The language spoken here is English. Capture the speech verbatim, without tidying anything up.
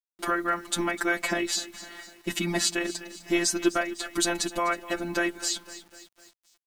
programme to make their case. If you missed it, here's the debate presented by Evan Davis.